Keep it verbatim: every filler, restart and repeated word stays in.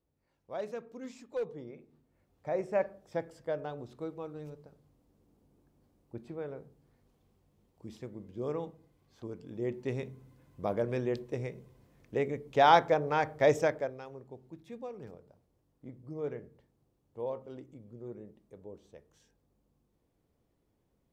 वैसे पुरुष को भी कैसा सेक्स करना उसको भी मालूम नहीं होता, कुछ भी अलग। कुछ न कुछ दोनों सो लेटते हैं, बगल में लेटते हैं, लेकिन क्या करना कैसा करना उनको कुछ भी मालूम नहीं होता। Ignorant, totally ignorant about sex.